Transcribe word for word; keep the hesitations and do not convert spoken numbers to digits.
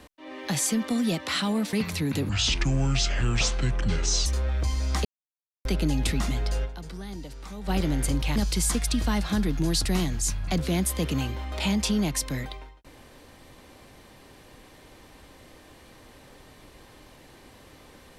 A simple yet powerful breakthrough that restores hair's thickness. Thickening treatment. A blend of provitamins and cap up to sixty-five hundred more strands. Advanced thickening. Pantene Expert.